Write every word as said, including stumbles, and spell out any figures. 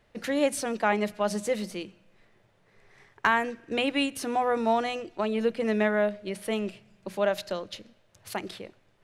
to create some kind of positivity. And maybe tomorrow morning, when you look in the mirror, you think of what I've told you. Thank you.